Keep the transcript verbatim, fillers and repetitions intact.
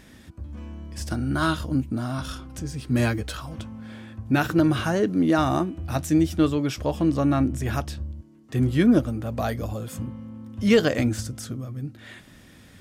ist dann nach und nach, hat sie sich mehr getraut. Nach einem halben Jahr hat sie nicht nur so gesprochen, sondern sie hat den Jüngeren dabei geholfen, ihre Ängste zu überwinden.